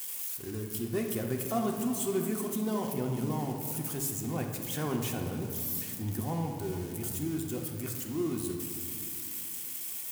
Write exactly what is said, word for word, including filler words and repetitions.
Le Québec, avec un retour sur le vieux continent, et en Irlande, plus précisément avec Sharon Shannon, une grande virtuose, virtuose